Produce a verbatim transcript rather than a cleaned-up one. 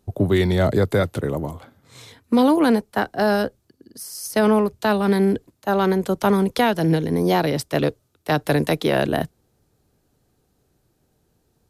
kuviin ja, ja teatterilavalle? Mä luulen, että ö, se on ollut tällainen, tällainen tota, no, käytännöllinen järjestely teatterin tekijöille,